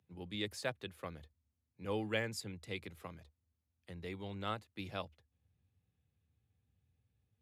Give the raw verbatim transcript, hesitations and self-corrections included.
and will be accepted from it, no ransom taken from it, and they will not be helped.